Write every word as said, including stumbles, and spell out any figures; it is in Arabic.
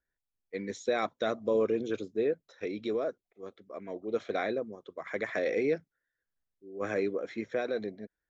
ان الساعه بتاعت باور رينجرز ديت هيجي وقت وهتبقى موجوده في العالم وهتبقى حاجه حقيقيه، وهيبقى في فعلا ان